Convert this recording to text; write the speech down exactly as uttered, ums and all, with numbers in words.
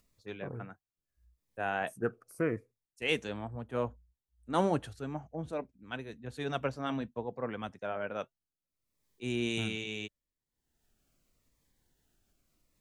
posible, de pana. O sea, de, sí. Sí, tuvimos muchos, no muchos, tuvimos un solo, marico, yo soy una persona muy poco problemática, la verdad. Y... Mm.